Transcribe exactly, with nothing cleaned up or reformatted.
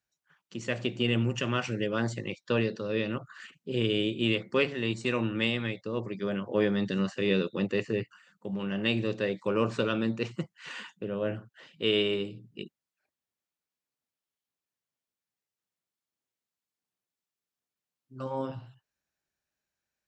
quizás que tiene mucha más relevancia en la historia todavía, ¿no? Eh, y después le hicieron meme y todo, porque bueno, obviamente no se había dado cuenta, eso es como una anécdota de color solamente, pero bueno, eh, eh, no,